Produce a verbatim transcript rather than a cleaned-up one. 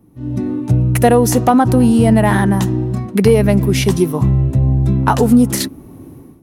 kterou si pamatují jen rána, kdy je venku šedivo a uvnitř